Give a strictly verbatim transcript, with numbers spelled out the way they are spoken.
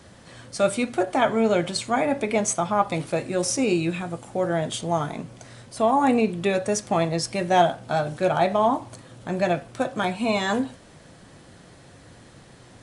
So if you put that ruler just right up against the hopping foot, you'll see you have a quarter inch line. So all I need to do at this point is give that a, a good eyeball. I'm going to put my hand